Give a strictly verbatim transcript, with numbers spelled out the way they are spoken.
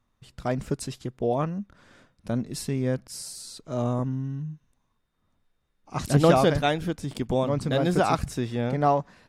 dreiundvierzig geboren, dann ist sie jetzt ähm, achtzig Jahre. neunzehnhundertdreiundvierzig geboren, neunzehnhundertdreiundvierzig. Dann ist sie achtzig, ja. Genau,